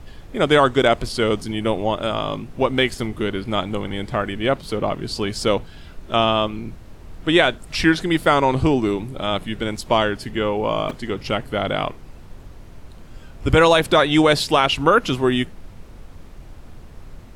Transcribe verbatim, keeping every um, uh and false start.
you know, they are good episodes, and you don't want, um, what makes them good is not knowing the entirety of the episode, obviously. So, um, but yeah, Cheers can be found on Hulu, uh, if you've been inspired to go, uh, to go check that out. The better life dot U S slash merch is where you